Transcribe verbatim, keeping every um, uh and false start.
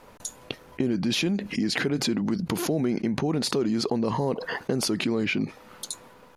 In addition, he is credited with performing important studies on the heart and circulation.